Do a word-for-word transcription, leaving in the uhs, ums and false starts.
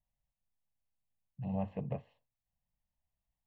ممثل بس.